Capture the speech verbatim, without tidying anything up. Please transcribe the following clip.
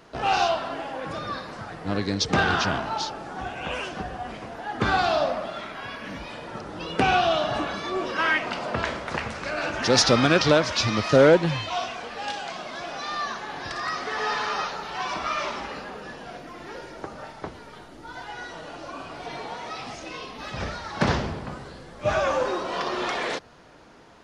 Not against Matty Jones. Just a minute left in the third.